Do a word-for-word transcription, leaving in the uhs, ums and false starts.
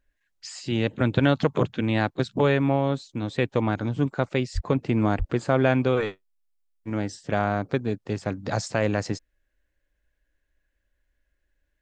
Si de pronto en otra oportunidad pues podemos, no sé, tomarnos un café y s- continuar pues hablando de nuestra, pues de, de sal- hasta de las